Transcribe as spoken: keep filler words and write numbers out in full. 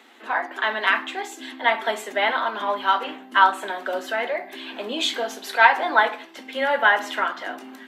Park. I'm an actress, and I play Savannah on Holly Hobby, Allison on Ghost Rider, and you should go subscribe and like to Pinoy Vibes Toronto.